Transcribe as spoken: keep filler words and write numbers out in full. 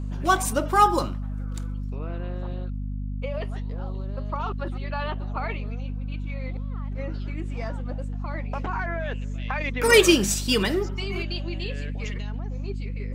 What's the problem? What, uh... It was, the problem was you're not at the party. We need, we need your, your enthusiasm at this party. Papyrus! How you doing? Greetings, human! See, we need, we need you here. We need you here.